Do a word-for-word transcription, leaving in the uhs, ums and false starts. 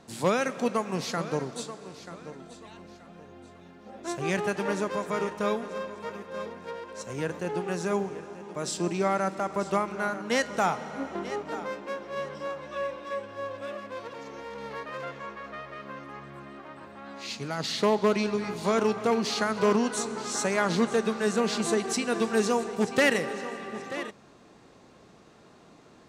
Văr cu domnul Șandoruț. Să ierte Dumnezeu pe vărul tău, să ierte Dumnezeu pe surioara ta, pe doamna Neta. Și la șogorii lui vărul tău Șandoruț să-i ajute Dumnezeu și să-i țină Dumnezeu în putere.